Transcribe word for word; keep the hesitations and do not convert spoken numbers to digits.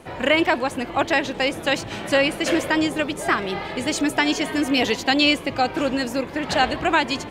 Ręka w własnych oczach, że to jest coś, co jesteśmy w stanie zrobić sami. Jesteśmy w stanie się z tym zmierzyć. To nie jest tylko trudny wzór, który trzeba wyprowadzić.